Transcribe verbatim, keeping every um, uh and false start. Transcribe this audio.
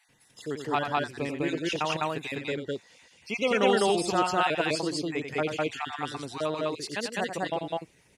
through COVID has been really challenging them, but given also time, obviously, the coaching time as well, it's going to take a long